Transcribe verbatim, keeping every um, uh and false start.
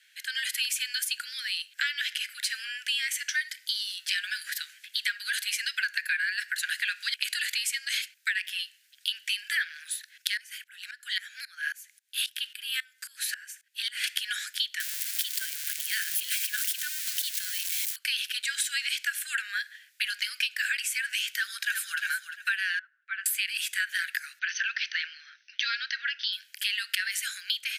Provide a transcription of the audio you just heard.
Esto no lo estoy diciendo así como de, ah, no, es que escuché un día ese trend y ya no me gustó. Y tampoco lo estoy diciendo para atacar a las personas que lo apoyan. Esto lo estoy diciendo es para que entendamos que a veces el problema con las modas es que crean cosas en las que nos quitan un poquito de humanidad, en las que nos quitan un poquito de, ok, es que yo soy de esta forma, pero tengo que encajar y ser de esta otra forma para, para ser esta dark, para hacer lo que está de moda. Yo anoté por aquí que lo que a veces omite